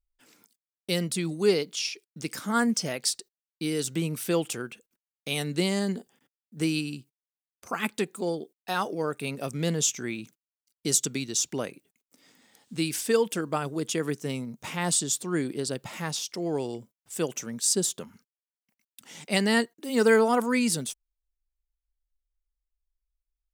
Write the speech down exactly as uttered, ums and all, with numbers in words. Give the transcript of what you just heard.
into which the context is being filtered, and then the practical outworking of ministry is to be displayed. The filter by which everything passes through is a pastoral filtering system. And that, you know, there are a lot of reasons